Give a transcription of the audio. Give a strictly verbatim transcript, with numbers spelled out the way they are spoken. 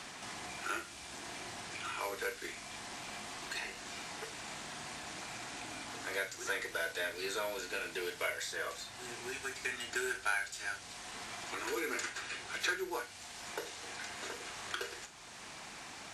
Huh? How would that be? Okay. I got to we, think about that. We was always going to do it by ourselves. We, we were going to do it by ourselves. Well, now, wait a minute. I tell you what.